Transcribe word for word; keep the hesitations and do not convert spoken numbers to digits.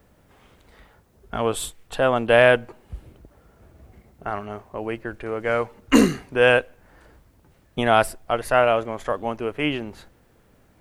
I was telling Dad, I don't know, a week or two ago, that, you know, I, I decided I was going to start going through Ephesians.